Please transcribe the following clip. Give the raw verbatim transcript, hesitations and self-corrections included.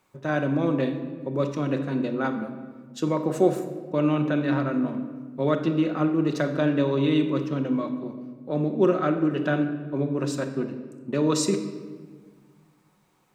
taade mawnde ko ɓocconde kanɗe laaɓɗo subaka fof ko noon tan e haranno o wattindi alɗude caggal nde o yeeyi ɓocconde makko omo ɓura alɗude tan omo ɓura sattude nde o sik